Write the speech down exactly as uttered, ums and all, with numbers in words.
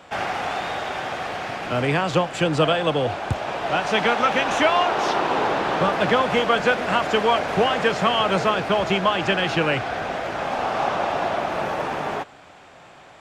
And he has options available. That's a good-looking shot! But the goalkeeper didn't have to work quite as hard as I thought he might initially.